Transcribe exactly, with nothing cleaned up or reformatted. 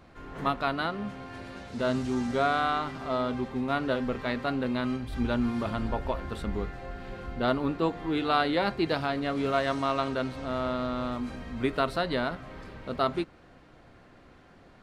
makanan dan juga uh, dukungan dari berkaitan dengan sembilan bahan pokok tersebut. Dan untuk wilayah tidak hanya wilayah Malang dan uh, Blitar saja, tetapi